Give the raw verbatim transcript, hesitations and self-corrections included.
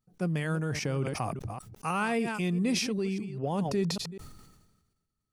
the Mariner showed up. I initially wanted